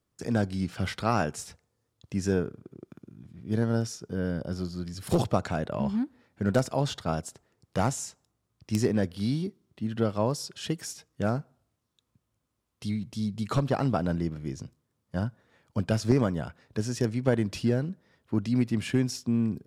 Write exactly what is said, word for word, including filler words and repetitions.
Lebensenergie verstrahlst, diese, wie nennen wir das, äh, also so diese Fruchtbarkeit auch, mhm. wenn du das ausstrahlst, das, diese Energie, die du da rausschickst, ja, die, die, die kommt ja an bei anderen Lebewesen, ja, und das will man ja. Das ist ja wie bei den Tieren, wo die mit dem schönsten